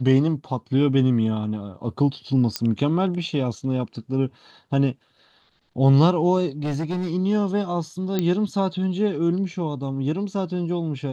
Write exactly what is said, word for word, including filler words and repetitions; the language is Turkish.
Beynim patlıyor benim yani. Akıl tutulması mükemmel bir şey aslında yaptıkları. Hani onlar o gezegene iniyor ve aslında yarım saat önce ölmüş o adam. Yarım saat önce olmuş